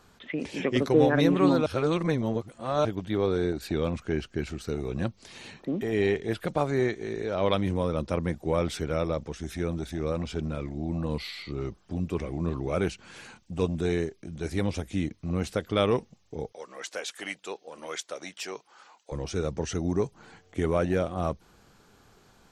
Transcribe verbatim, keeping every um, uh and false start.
Sí, yo creo y como que miembro mismo... del alrededor mismo, ah, ejecutiva de Ciudadanos, que es, que es usted, Begoña, ¿sí? eh, ¿es capaz de eh, ahora mismo adelantarme cuál será la posición de Ciudadanos en algunos eh, puntos, algunos lugares, donde, decíamos aquí, no está claro, o, o no está escrito, o no está dicho, o no se da por seguro, que vaya a